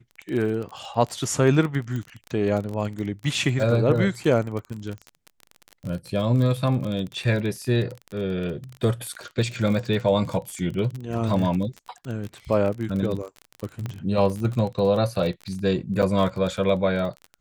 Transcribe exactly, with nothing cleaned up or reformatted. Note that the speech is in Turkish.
e, hatırı sayılır bir büyüklükte yani Van Gölü. Bir şehir Evet kadar büyük evet. yani bakınca. Evet, yanılmıyorsam e, çevresi e, dört yüz kırk beş kilometreyi falan kapsıyordu Yani tamamı. evet bayağı büyük bir Hani alan bakınca. yazlık noktalara sahip. Biz de yazın arkadaşlarla bayağı